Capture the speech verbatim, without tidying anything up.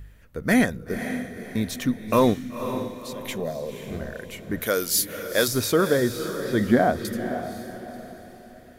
But man, it needs to own sexuality in marriage, because as the surveys suggest,